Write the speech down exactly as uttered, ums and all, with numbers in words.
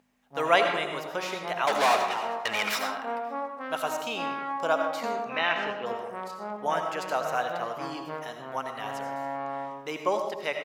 The right wing was pushing to outlaw the Palestinian flag. Mechazkim put up two massive billboards, one just outside of Tel Aviv and one in Nazareth. They both depict